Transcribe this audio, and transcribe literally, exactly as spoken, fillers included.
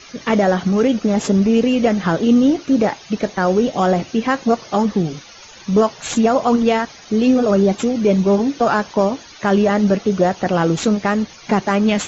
adalah muridnya sendiri dan hal ini tidak diketahui oleh pihak Bok Ong Hu. Bok Xiao Ong Ya, Ling Loyacu dan Gong Toako, kalian bertiga terlalu sungkan, katanya